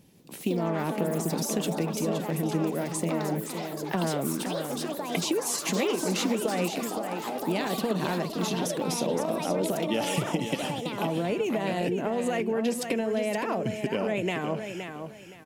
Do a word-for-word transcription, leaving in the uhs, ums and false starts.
female rappers. It was such a big deal for him to meet Roxanne. Um, and she was straight. And she was like, yeah, I told Havoc you should just go solo. I was like, yeah. Alrighty then. I was like, we're just going to lay it out yeah. right now.